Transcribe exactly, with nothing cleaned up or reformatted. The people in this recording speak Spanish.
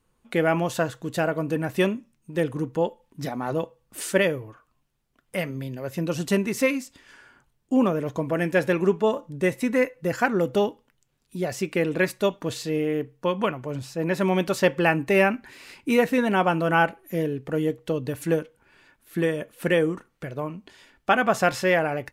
que vamos a escuchar a continuación del grupo llamado Freud. En mil novecientos ochenta y seis, uno de los componentes del grupo decide dejarlo todo y así que el resto, pues, eh, pues bueno, pues en ese momento se plantean y deciden abandonar el proyecto de Fleur, Fleur, Freud, perdón, para pasarse a la